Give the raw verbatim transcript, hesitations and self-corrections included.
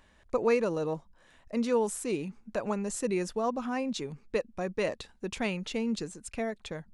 But wait a little, and you will see that when the city is well behind you, bit by bit, the train changes its character.